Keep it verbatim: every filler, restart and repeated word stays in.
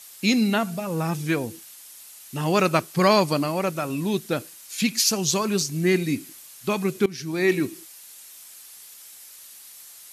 inabalável. Na hora da prova, na hora da luta, fixa os olhos nele, dobra o teu joelho,